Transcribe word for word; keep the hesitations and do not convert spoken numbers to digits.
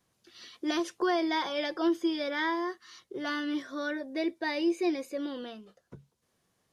La escuela era considerada la mejor del país en ese momento.